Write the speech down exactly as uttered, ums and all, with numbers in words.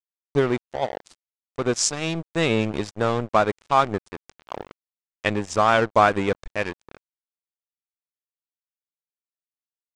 clearly false, for the same thing is known by the cognitive power and desired by the appetite.